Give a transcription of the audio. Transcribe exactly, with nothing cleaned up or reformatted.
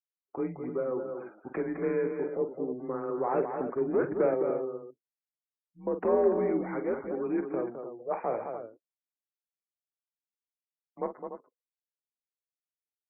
طيبة وكلمات وحب وعزف وكلمات مطاوي وحاجات مغرفة وراحة.